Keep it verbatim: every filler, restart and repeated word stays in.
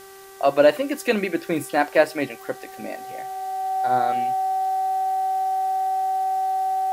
Uh, but I think it's going to be between Snapcaster Mage and Cryptic Command here. Um...